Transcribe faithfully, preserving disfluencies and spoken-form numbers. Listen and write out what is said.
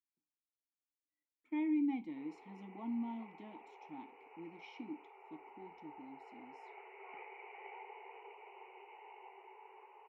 Prairie Meadows has a one-mile dirt track with a chute for quarter horses.